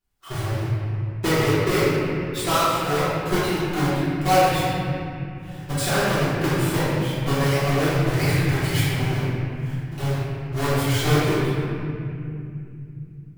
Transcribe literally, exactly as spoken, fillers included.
Staat voor pretty good privacy. Het zijn dan telefoons waarmee je alleen berichten kunt versturen. Die worden versleuteld.